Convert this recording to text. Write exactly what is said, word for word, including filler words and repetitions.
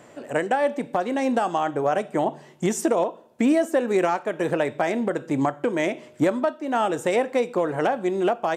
ரெண்டாயிரத்தி பதினைந்தாம் ஆண்டு வரைக்கும் இஸ்ரோ பிஎஸ்எல்வி ராக்கெட்டுகளை பயன்படுத்தி மட்டுமே எண்பத்தி நாலு செயற்கைக்கோள்களை விண்ணில்